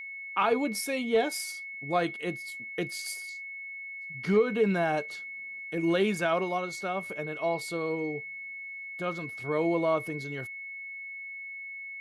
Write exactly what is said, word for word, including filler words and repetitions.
I would say yes. Like it's it's good in that it lays out a lot of stuff, and it also doesn't throw a lot of things in your